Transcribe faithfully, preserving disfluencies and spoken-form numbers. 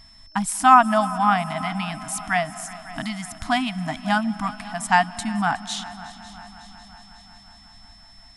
I saw no wine at any of the spreads, but it is plain that young Brooke has had too much.